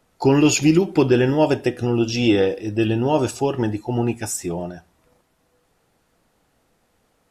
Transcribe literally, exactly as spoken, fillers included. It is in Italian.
Con lo sviluppo delle nuove tecnologie e delle nuove forme di comunicazione.